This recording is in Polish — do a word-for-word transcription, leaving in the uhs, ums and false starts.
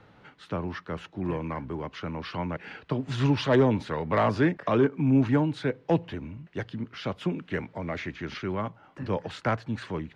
Staruszka skulona była przenoszona. To wzruszające obrazy, ale mówiące o tym, jakim szacunkiem ona się cieszyła do ostatnich swoich